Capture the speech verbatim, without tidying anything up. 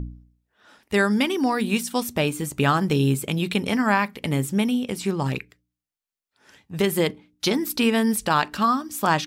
There are many more useful spaces beyond these, and you can interact in as many as you like. Visit jen stevens dot com slash